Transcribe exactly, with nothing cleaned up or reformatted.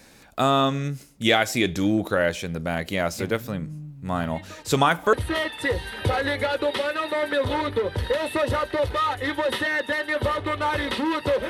Um, yeah, I see a dual crash in the back. Yeah, so definitely mine. So my first.